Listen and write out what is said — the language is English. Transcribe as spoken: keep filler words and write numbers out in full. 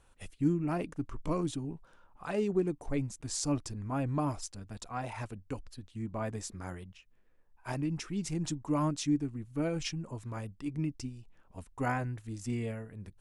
If you like the proposal, I will acquaint the Sultan my master that I have adopted you by this marriage, and entreat him to grant you the reversion of my dignity of Grand Vizier in the